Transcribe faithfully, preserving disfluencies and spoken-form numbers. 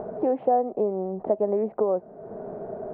tuition in secondary school.